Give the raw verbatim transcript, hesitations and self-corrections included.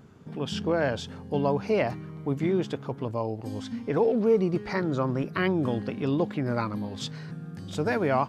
A couple of squares, although here we've used a couple of ovals. It all really depends on the angle that you're looking at animals. So there we are,